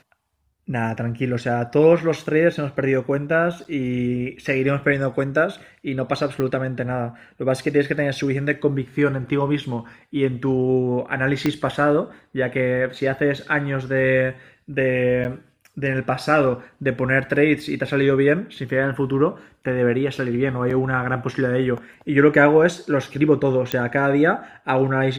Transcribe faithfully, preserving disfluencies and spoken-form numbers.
Nada, tranquilo. O sea, todos los traders hemos perdido cuentas y seguiremos perdiendo cuentas y no pasa absolutamente nada. Lo que pasa es que tienes que tener suficiente convicción en ti mismo y en tu análisis pasado, ya que si haces años de, de, de en el pasado de poner trades y te ha salido bien, significa que en el futuro te debería salir bien o hay una gran posibilidad de ello. Y yo lo que hago es, lo escribo todo. O sea, cada día hago un análisis